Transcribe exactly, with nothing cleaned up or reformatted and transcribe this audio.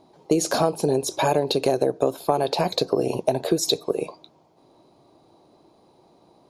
These consonants pattern together both phonotactically and acoustically.